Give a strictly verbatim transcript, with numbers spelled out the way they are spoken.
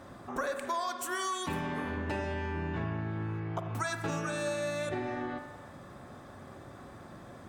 Pray for truth. I pray for it.